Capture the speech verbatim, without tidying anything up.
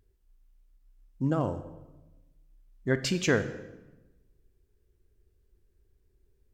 No. Your teacher